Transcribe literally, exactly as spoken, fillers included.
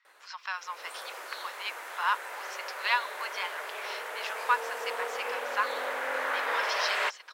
Vous en faites qui vous prenez ou pas, vous êtes ouvert au dialogue. Et je crois que ça s'est passé comme ça, et moins figé dans cette